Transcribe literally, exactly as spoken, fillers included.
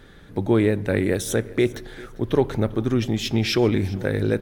Pogoj je, da je vsaj pet otrok na podružnični šoli, da je le